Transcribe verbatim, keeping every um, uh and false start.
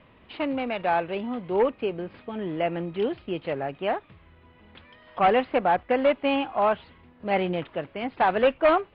में मैं डाल रही हूँ दो टेबलस्पून लेमन जूस, ये चला गया। कॉलर से बात कर लेते हैं और मैरिनेट करते हैं। अस्सलाम वालेकुम।